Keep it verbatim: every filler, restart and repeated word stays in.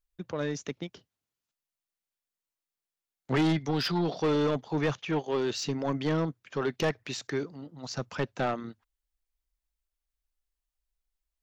pour l'analyse technique. Oui, bonjour. Euh, en préouverture, euh, c'est moins bien sur le C A C puisque on, on s'apprête à,